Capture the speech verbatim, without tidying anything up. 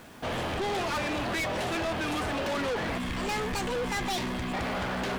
Kung ang imong grip sulod mo sa imong ulo. Anong tagong topic?